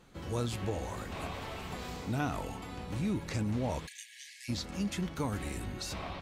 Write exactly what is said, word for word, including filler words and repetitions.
was born. Now, you can walk these ancient guardians